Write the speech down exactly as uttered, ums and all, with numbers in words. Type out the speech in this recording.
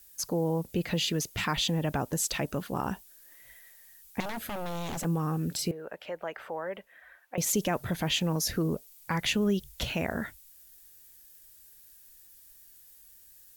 school because she was passionate about this type of law. I know for me as a mom to a kid like Ford, I seek out professionals who actually care.